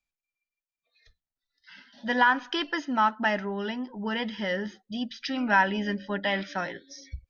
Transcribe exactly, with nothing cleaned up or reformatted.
The landscape is marked by rolling, wooded hills, deep stream valleys and fertile soils.